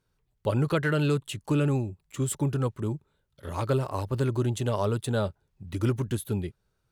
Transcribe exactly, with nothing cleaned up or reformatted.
పన్ను కట్టడంలో చిక్కులను చూసుకుంటున్నప్పుడు రాగల ఆపదల గురించిన ఆలోచన దిగులు పుట్టిస్తుంది.